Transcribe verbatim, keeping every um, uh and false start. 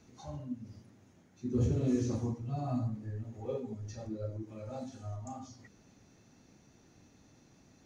con situaciones desafortunadas donde no podemos echarle la culpa a la cancha nada más.